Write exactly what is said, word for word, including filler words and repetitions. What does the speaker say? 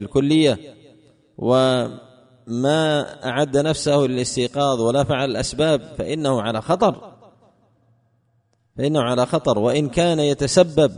الكلية وما أعد نفسه للاستيقاظ ولا فعل الأسباب فإنه على خطر فإنه على خطر وإن كان يتسبب